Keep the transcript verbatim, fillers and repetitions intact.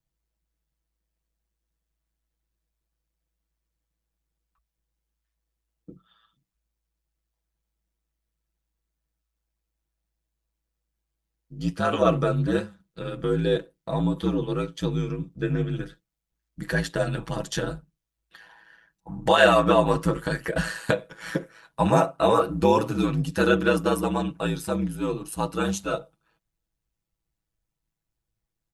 Gitar var bende. Ee, böyle amatör olarak çalıyorum denebilir. Birkaç tane parça. Bayağı bir amatör kanka. Ama ama doğru dedin. Gitara biraz daha zaman ayırsam güzel olur. Satranç da